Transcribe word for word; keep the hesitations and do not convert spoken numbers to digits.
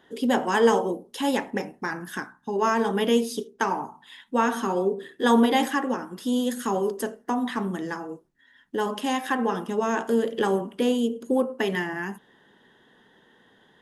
ที่แบบว่าเราแค่อยากแบ่งปันค่ะเพราะว่าเราไม่ได้คิดต่อว่าเขาเราไม่ได้คาดหวังที่เขาจะต้องทำเหมือนเราเราแค่คาดหวังแค่ว่าเออเราได้พูดไปนะ